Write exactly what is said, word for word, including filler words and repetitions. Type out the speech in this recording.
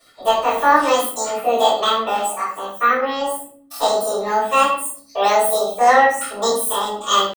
The performers included members of the Farmers, Katie Moffett, Rosie Flores, Nixon, and